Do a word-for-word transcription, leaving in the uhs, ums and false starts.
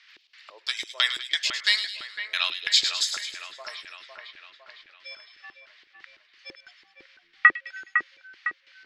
that you find it interesting, and I'll get you else.